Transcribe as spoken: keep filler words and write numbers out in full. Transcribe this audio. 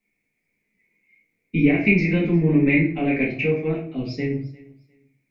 Hi ha fins i tot un monument a la carxofa al seu.